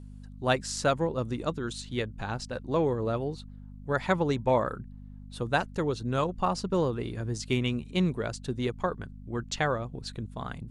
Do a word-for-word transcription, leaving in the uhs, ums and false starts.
like several of the others he had passed at lower levels, were heavily barred, so that there was no possibility of his gaining ingress to the apartment where Tara was confined.